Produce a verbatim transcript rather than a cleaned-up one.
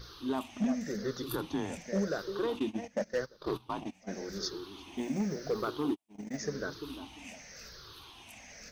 La pluie des éducateurs ou la grève des éducateurs ne peut pas de terrorisme. Et nous, nous combattons le terrorisme dans